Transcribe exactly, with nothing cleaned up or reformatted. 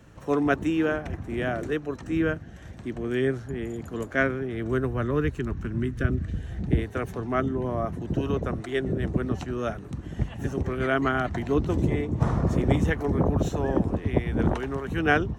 formativa, actividad deportiva y poder eh, colocar eh, buenos valores que nos permitan eh, transformarlo a futuro también en buenos ciudadanos. Este es un programa piloto que se inicia con recursos eh, del gobierno regional